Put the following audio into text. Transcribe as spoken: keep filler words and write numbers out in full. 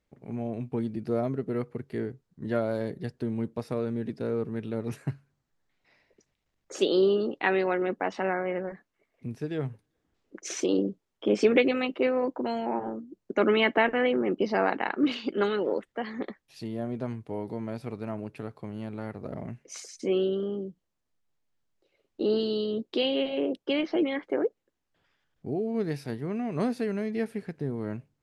como un poquitito de hambre, pero es porque ya, eh, ya estoy muy pasado de mi horita de dormir, la verdad. Sí, a mí igual me pasa, la verdad. ¿En serio? Sí, que siempre que me quedo como dormía tarde y me empieza a dar hambre, no me gusta. Sí, a mí tampoco, me desordena mucho las comidas, la verdad, weón. Sí. ¿Y qué, qué desayunaste hoy? Uh, desayuno. No desayuno hoy día, fíjate, weón.